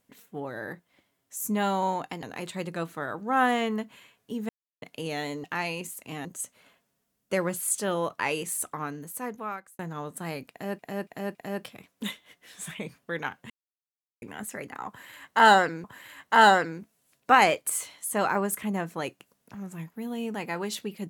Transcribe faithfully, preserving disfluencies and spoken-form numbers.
for snow, and then I tried to go for a run even and ice, and there was still ice on the sidewalks, and I was like, "Uh, uh, uh, okay." It's like, we're not doing this right now. Um, um, but so I was kind of like, I was like, really? Like, I wish we could